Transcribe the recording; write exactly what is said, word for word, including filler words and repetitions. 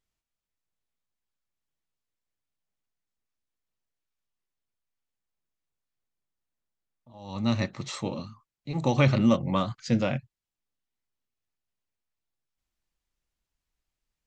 哦，那还不错啊。英国会很冷吗？现在？